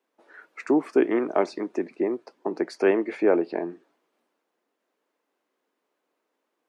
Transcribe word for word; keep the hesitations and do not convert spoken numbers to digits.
stufte ihn als intelligent und extrem gefährlich ein.